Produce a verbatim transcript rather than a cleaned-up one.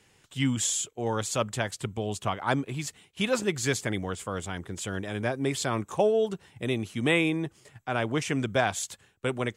excuse or a subtext to Bulls talk. I'm he's he doesn't exist anymore as far as I'm concerned, and that may sound cold and inhumane, and I wish him the best. But when it